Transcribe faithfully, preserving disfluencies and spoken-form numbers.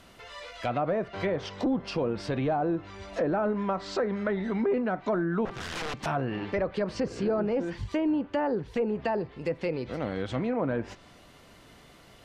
Cada vez que escucho el serial, el alma se me ilumina con luz cenital. Pero qué obsesión, es cenital, cenital, de cenit. Bueno, eso mismo en el...